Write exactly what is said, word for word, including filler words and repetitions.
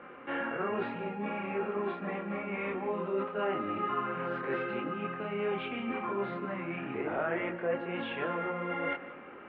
Русскими грустными будут они, с костяникой очень вкусные, а река течет